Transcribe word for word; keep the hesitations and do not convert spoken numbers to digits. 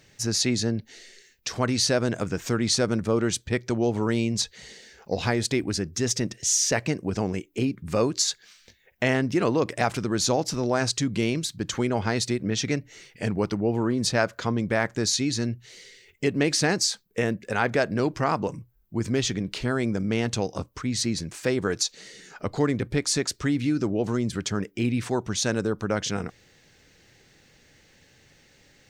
this season. twenty-seven of the thirty-seven voters picked the Wolverines. Ohio State was a distant second with only eight votes. And, you know, look, after the results of the last two games between Ohio State and Michigan and what the Wolverines have coming back this season, it makes sense. And, and I've got no problem with Michigan carrying the mantle of preseason favorites. According to Pick Six Preview, the Wolverines return eighty-four percent of their production on